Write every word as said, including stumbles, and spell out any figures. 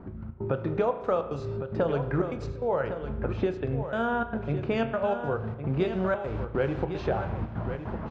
But the GoPros tell a great story of shifting gun and camera over and getting ready, ready for the shot.